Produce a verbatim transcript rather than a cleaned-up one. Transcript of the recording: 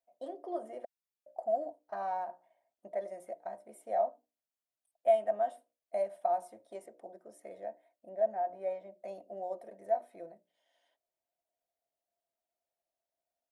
Inclusive, com a inteligência artificial, é ainda mais é, fácil que esse público seja enganado. E aí a gente tem um outro desafio, né?